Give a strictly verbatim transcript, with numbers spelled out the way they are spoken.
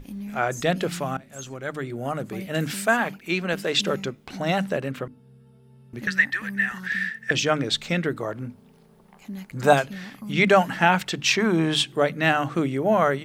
identify as whatever you want to be. And in fact, even if they start to plant that information, because they do it now as young as kindergarten, that you don't have to choose right now who you are.